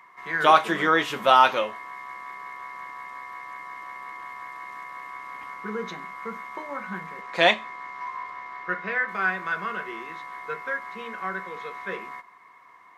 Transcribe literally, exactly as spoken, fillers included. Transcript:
Here, Doctor Yuri Zhivago. Religion for four hundred. Okay. Prepared by Maimonides, the thirteen Articles of Faith